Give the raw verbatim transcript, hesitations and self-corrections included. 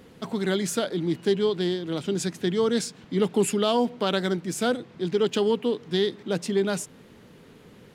que realiza el Ministerio de Relaciones Exteriores y los consulados para garantizar el derecho a voto de las chilenas.